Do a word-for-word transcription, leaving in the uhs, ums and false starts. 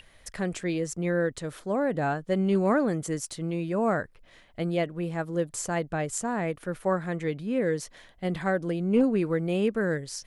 This country is nearer to Florida than New Orleans is to New York, and yet we have lived side by side for four hundred years and hardly knew we were neighbors.